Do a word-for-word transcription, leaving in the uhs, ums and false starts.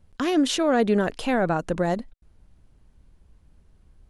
I am sure I do not care about the bread.